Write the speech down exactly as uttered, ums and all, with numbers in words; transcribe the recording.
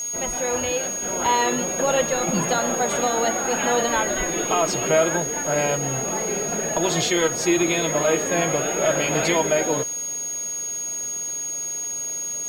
Mister O'Neill, um, what a job he's done, first of all, with, with Northern Ireland. Oh, it's incredible. Um, I wasn't sure I'd see it again in my lifetime, but I mean, the job Michael